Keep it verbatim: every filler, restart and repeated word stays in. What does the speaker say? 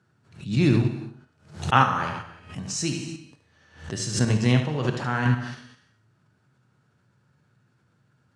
you, I, and C. This is an example of a time